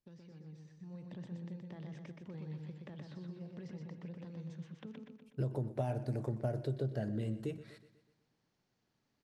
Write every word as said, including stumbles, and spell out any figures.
situaciones muy trascendentales que pueden afectar su vida presente, pero también su futuro. Lo comparto, lo comparto totalmente.